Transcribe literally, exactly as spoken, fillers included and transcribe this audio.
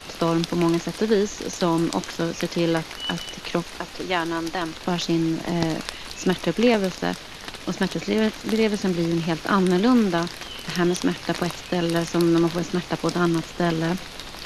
storm på många sätt och vis som också ser till att, att, kropp, att hjärnan dämpar sin eh, smärtupplevelse. Och smärtupplevelsen blir ju helt annorlunda. Det här med smärta på ett ställe som när man får smärta på ett annat ställe.